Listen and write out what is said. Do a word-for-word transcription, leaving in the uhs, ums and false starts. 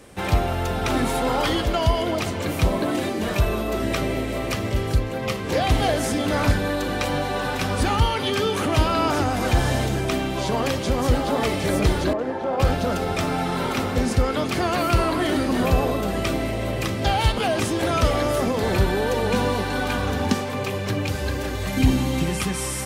Before you know it, before you know it, yeah, Messina, don't you cry. Joy, joy, joy, joy, joy, joy, joy is gonna come in the morning. Yeah, Messina. Is this